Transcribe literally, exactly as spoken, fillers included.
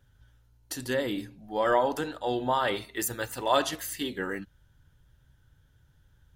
Today, Waralden Olmai is a mythologic figure in